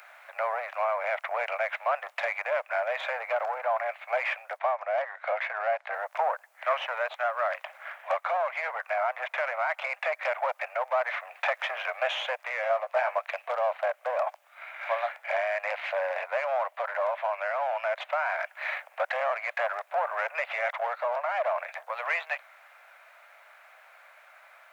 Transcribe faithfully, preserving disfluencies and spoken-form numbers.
There's no reason why we have to wait till next Monday to take it up. Now, they say they got to wait on information from the Department of Agriculture to write their report. No, sir, that's not right. Well, call Hubert now and just tell him I can't take that whipping. Nobody from Texas or Mississippi or Alabama can put off that bill. Well, and if uh, they want to put it off on their own, that's fine. But they ought to get that report written if you have to work all night on it. Well, the reason it...